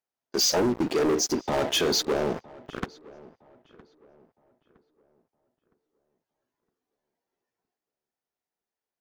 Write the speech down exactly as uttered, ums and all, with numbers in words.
The sun began its departure as well.